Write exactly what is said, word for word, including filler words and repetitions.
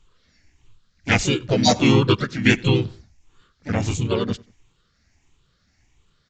Já si pamatuju doteď větu, která se zdala dost